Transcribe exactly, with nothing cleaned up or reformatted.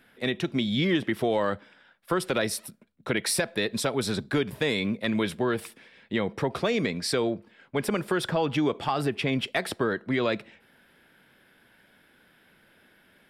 And it took me years before, first that I st- could accept it and saw it was a good thing and was worth, you know, proclaiming. So when someone first called you a positive change expert, were you like,